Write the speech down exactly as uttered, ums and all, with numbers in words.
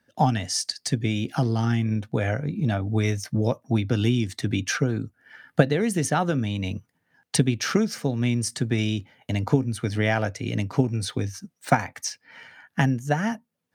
honest, to be aligned where, you know, with what we believe to be true. But there is this other meaning. To be truthful means to be in accordance with reality, in accordance with facts. And that